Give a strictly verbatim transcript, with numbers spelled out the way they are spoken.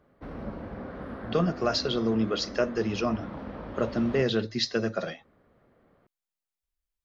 Dóna classes a la Universitat d'Arizona, però també és artista de carrer.